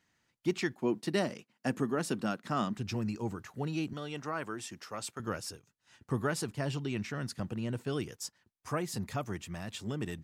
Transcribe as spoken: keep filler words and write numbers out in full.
Get your quote today at Progressive dot com to join the over twenty-eight million drivers who trust Progressive. Progressive Casualty Insurance Company and Affiliates. Price and coverage match limited